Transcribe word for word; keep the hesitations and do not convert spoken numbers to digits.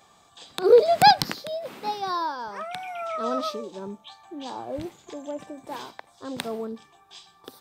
Look how cute they are. I want to shoot them. No, you're a waste of that. I'm going.